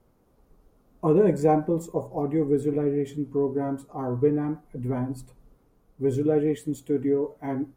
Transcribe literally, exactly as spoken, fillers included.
Other examples of audio visualization programs are Winamp Advanced, Visualization Studio, and